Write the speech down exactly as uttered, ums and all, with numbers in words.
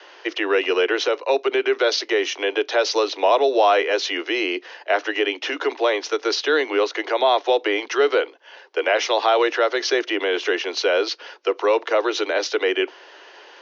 Safety regulators have opened an investigation into Tesla's Model Y S U V after getting two complaints that the steering wheels can come off while being driven. The National Highway Traffic Safety Administration says the probe covers an estimated